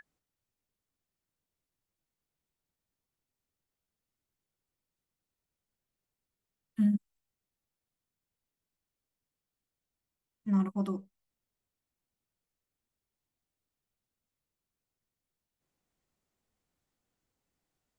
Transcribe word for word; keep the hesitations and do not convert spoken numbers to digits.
うん。なるほど。